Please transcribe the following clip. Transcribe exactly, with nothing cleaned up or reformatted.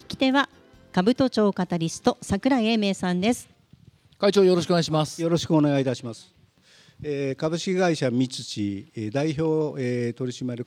聞き手は兜町カタリスト櫻井英明さんです。会長、よろしくお願いします。よろしくお願いいたします。えー、株式会社三土代表、えー、取締